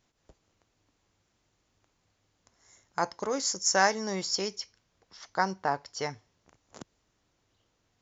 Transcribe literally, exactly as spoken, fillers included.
открой социальную сеть вконтакте